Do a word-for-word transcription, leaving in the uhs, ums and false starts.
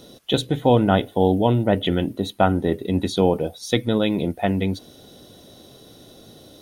Just before nightfall one regiment disbanded in disorder, signalling impending.